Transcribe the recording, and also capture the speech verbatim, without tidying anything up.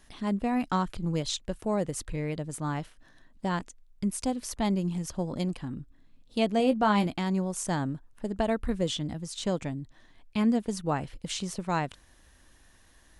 had very often wished before this period of his life that, instead of spending his whole income, he had laid by an annual sum for the better provision of his children and of his wife if she survived.